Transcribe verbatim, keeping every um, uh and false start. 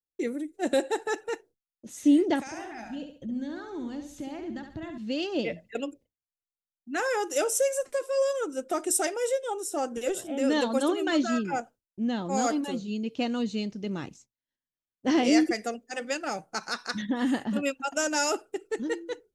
livre. Sim, dá pra Cara, ver. Não, é sério, dá pra eu ver. eu não. Não, eu, eu sei o que você tá falando. Eu tô aqui só imaginando só. Deus, É, Deus, não, depois tu não me manda imagine. a Não, não foto. imagine que é nojento demais. É, Aí, cara, então não quero ver, não. Não me manda, não.